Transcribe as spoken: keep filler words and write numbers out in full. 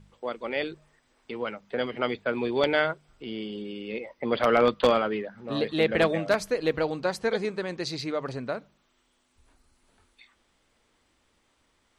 jugar con él. Y bueno, tenemos una amistad muy buena y hemos hablado toda la vida, ¿no? ¿Le, ¿le preguntaste le preguntaste recientemente si se iba a presentar?